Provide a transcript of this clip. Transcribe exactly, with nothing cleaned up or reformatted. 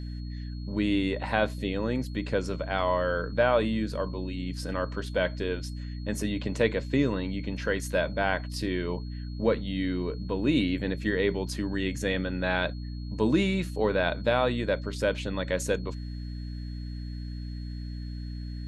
We have feelings because of our values, our beliefs, and our perspectives. And so you can take a feeling, you can trace that back to what you believe. And if you're able to re-examine that belief or that value, that perception, like I said before,